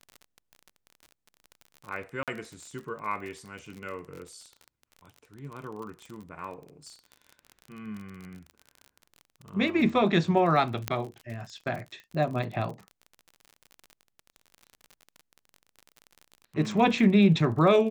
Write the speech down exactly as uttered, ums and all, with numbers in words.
I feel like this is super obvious and I should know this. A three-letter word or two vowels? Hmm. Um, Maybe focus more on the boat aspect. That might help. It's hmm. what you need to row